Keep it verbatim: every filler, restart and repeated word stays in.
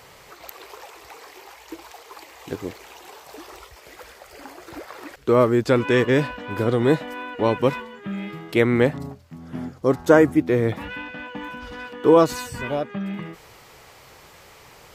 देखो। तो अभी चलते हैं घर में, वहाँ पर कैंप में, और चाय पीते हैं। तो आज रात